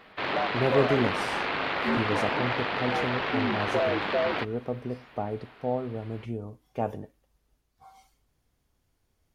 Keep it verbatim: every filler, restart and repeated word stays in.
Nevertheless, he was appointed cultural ambassador of the Republic by the Paul Ramadier cabinet.